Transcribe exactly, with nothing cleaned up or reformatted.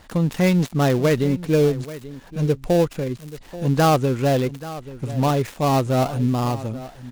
contains my wedding clothes and the portraits and other relics of my father and mother.